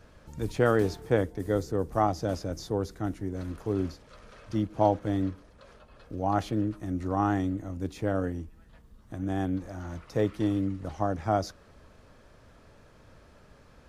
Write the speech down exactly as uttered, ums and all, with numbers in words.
The cherry is picked. It goes through a process at source country that includes depulping, washing and drying of the cherry, and then uh, taking the hard husk